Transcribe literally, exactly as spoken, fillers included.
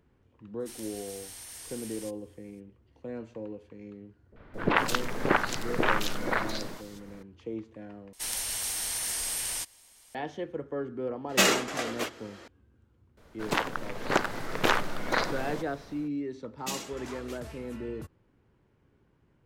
Brick Wall, Intimidate Hall of Fame, Clamps Hall of Fame, Hall of Fame, and then Chase Down. That's it for the first build. I'm about to get into the next one. Yeah. So as y'all see, it's a power forward again, left-handed.